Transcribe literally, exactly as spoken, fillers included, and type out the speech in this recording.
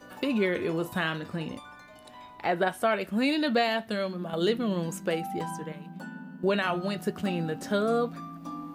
I figured it was time to clean it. As I started cleaning the bathroom in my living room space yesterday, when I went to clean the tub,